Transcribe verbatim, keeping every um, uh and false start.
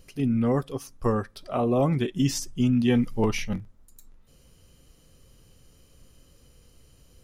north of Perth, along the East Indian Ocean.